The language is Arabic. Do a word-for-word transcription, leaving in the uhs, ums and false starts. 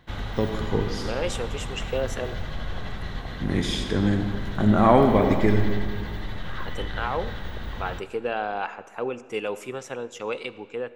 طبخ خاص. ماشي، مفيش مشكلة، اسأل. ماشي تمام، هنقعه بعد كده. هتنقعه بعد كده، هتحاول ت- لو في مثلا شوائب وكده